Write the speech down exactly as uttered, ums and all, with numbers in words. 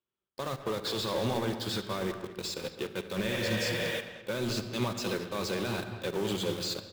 Paraku läks osa omavalitsuse kaevikutesse ja betoneerisid side, öeldes, et nemad sellega kaasa ei lähe ega usu sellesse.